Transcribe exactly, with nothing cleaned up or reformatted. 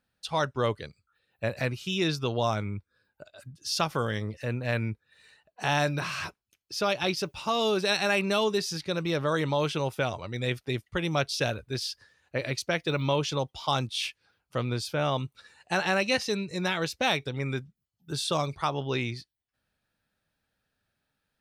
is heartbroken, and, and he is the one suffering, and and and so I, I suppose, and, and I know this is going to be a very emotional film. I mean, they've they've pretty much said it. This I expect an emotional punch from this film, and and I guess in in that respect, I mean the the song probably